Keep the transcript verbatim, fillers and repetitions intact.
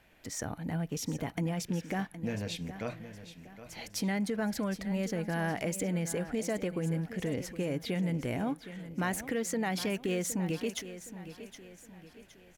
나와 계십니다. 네, 안녕하십니까? 네, 안녕하십니까? 자, 지난주 방송을 통해 저희가 에스엔에스에 회자되고 있는 글을 소개해드렸는데요. 마스크를 쓴 아시아계의 승객이 주...